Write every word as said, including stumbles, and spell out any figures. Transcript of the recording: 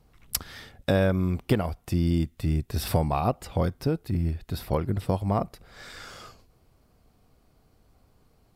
Ähm, genau, die, die, das Format heute, die, das folgende Format.